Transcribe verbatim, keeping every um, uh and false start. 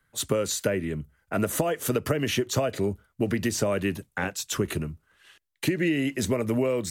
Spurs Stadium, and the fight for the Premiership title will be decided at Twickenham. Q B E is one of the world's